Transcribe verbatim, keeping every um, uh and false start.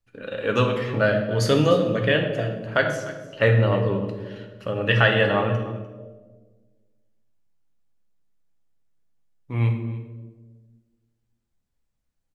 يا دوبك احنا وصلنا المكان بتاع الحجز لعبنا على طول. فانا دي حقيقة انا عملت. مم.